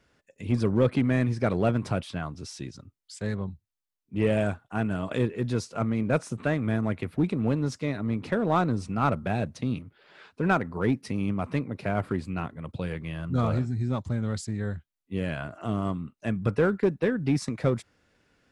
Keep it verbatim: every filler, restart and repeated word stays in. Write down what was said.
He's a rookie, man. He's got eleven touchdowns this season. Save him. Yeah, I know. It it just, I mean, that's the thing, man. Like, if we can win this game, I mean, Carolina is not a bad team. They're not a great team. I think McCaffrey's not going to play again. No, but, he's he's not playing the rest of the year. Yeah, um, and but they're good. They're a decent coach.